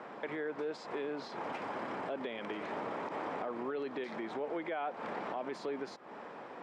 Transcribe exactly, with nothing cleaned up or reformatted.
Right here, this is a dandy. I really dig these. What we got, obviously this